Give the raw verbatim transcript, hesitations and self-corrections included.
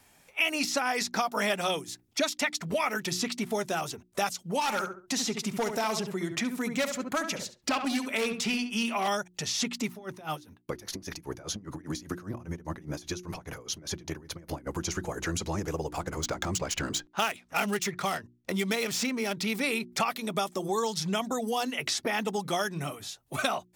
Any size Copperhead hose. Just text WATER to sixty-four thousand. That's WATER to sixty-four thousand for your two free gifts with purchase. W A T E R to sixty-four thousand. By texting sixty-four thousand, you agree to receive recurring automated marketing messages from Pocket Hose. Message and data rates may apply. No purchase required. Terms apply. Available at pockethose.com slash terms. Hi, I'm Richard Karn, and you may have seen me on T V talking about the world's number one expandable garden hose. Well,